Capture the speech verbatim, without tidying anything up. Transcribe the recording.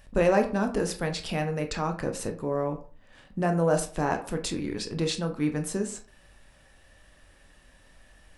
But I like not those French cannon they talk of, said Goro, none the less fat for two years' additional grievances.